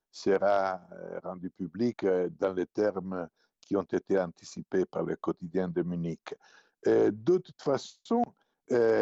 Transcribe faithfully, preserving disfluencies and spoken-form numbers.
sera rendu public dans les termes qui ont été anticipés par le quotidien de Munich. Euh, de toute façon, euh,